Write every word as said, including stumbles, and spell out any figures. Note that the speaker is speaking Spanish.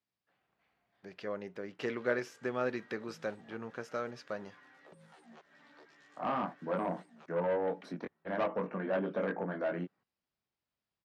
Ve qué bonito. ¿Y qué lugares de Madrid te gustan? Yo nunca he estado en España. Ah, bueno, yo si tienes la oportunidad yo te recomendaría